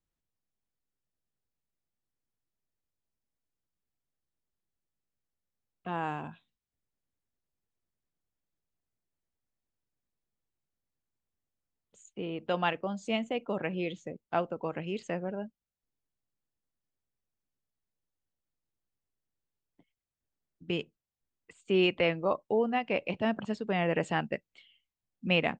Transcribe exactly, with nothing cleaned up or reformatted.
Ah, sí, tomar conciencia y corregirse, autocorregirse, es verdad. Vi- sí, tengo una que esta me parece súper interesante. Mira,